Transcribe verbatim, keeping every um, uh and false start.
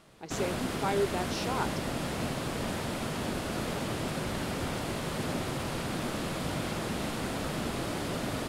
I say, who fired that shot?